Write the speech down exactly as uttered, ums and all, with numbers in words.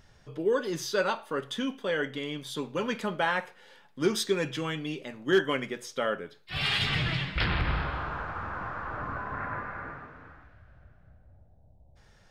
The board is set up for a two-player game, so when we come back, Luke's going to join me and we're going to get started.